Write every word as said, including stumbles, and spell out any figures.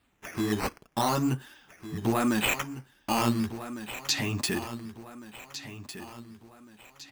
who is unblemished, unblemished, tainted, unblemished, tainted, unblemished.